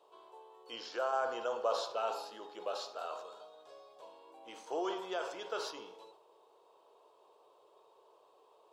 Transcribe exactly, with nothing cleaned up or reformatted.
E já me não bastasse o que bastava, e foi-me a vida assim.